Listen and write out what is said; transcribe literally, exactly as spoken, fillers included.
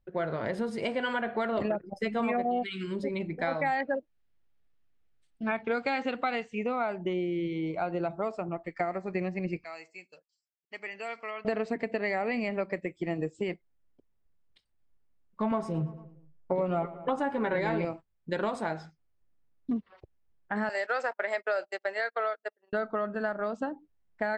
Recuerdo. Eso sí, es que no me recuerdo, El pero sí sé como que amarillo, tienen un creo que significado. ha de ser, ah, creo que ha de ser parecido al de, al de las rosas, ¿no? Que cada rosa tiene un significado distinto. Dependiendo del color de rosa que te regalen, es lo que te quieren decir. ¿Cómo así? O no, Rosas que me digo regalen. yo. De rosas. Ajá, de rosas, por ejemplo, dependiendo del color, dependiendo del color de la rosa, cada